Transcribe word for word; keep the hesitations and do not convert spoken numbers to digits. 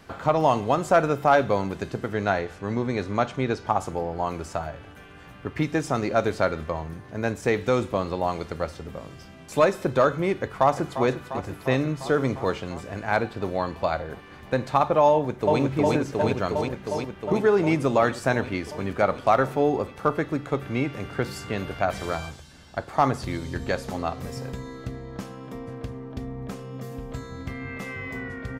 Cut along one side of the thigh bone with the tip of your knife, removing as much meat as possible along the side. Repeat this on the other side of the bone, and then save those bones along with the rest of the bones. Slice the dark meat across its width into thin serving portions and add it to the warm platter. Then top it all with the wing pieces and the drumstick. Who really needs a large centerpiece when you've got a platter full of perfectly cooked meat and crisp skin to pass around? I promise you, your guests will not miss it.